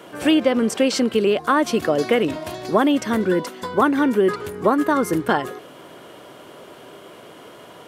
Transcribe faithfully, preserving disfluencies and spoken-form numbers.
Free demonstration के लिए आज ही कॉल करें one eight hundred one hundred one thousand पर।